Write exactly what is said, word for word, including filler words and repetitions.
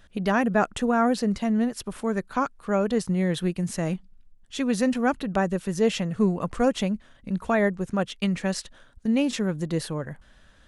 He died about two hours and ten minutes before the cock crowed, as near as we can say." She was interrupted by the physician, who, approaching, inquired with much interest the nature of the disorder.